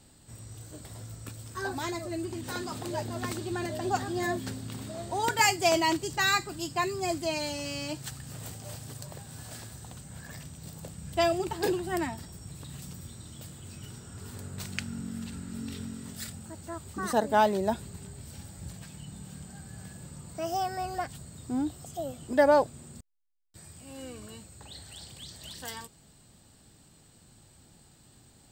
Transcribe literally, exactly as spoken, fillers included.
Mana kalian bikin tangga pun nggak tahu lagi di mana tangganya. Udah Je, nanti takut ikannya Je. Saya muntahkan dulu sana. Besar kali lah. Hmm? Udah bau. Hmm, sayang.